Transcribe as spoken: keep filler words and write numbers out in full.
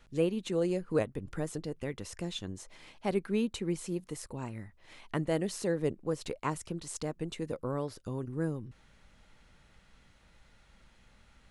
Lady Julia, who had been present at their discussions, had agreed to receive the squire, and then a servant was to ask him to step into the Earl's own room.